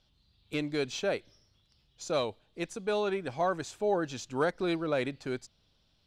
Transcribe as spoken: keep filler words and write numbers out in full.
in good shape. So its ability to harvest forage is directly related to its